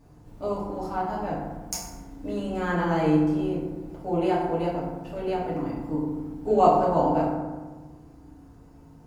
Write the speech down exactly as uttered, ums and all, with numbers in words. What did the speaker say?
เออครูคะถ้าแบบมีงานอะไรที่ครูเรียกครูเรียกแบบช่วยเรียกไปหน่อยคือกลัวเคยบอกแบบ